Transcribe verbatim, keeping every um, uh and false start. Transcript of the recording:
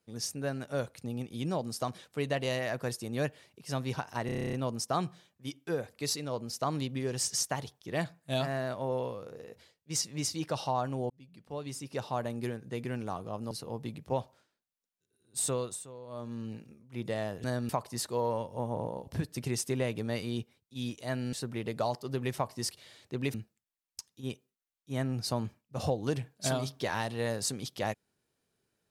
den økningen i nådens stand, fordi det er det eukaristien gjør, ikke sant? Vi er i nådens stand, vi økes i nådens stand, vi blir gjøres sterkere, ja. eh, og hvis, hvis vi ikke har noe å bygge på, hvis vi ikke har den grunn, det grunnlaget av noe å bygge på, så, så um, blir det um, faktisk å, å putte Kristi legeme i, i en, så blir det galt, og det blir faktisk, det blir i, i en sånn beholder, som, ja. ikke er, som ikke er